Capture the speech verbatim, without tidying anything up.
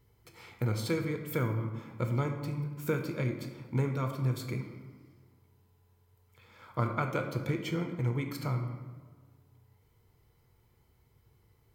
in a Soviet film of nineteen thirty-eight named after Nevsky. I'll add that to Patreon in a week's time.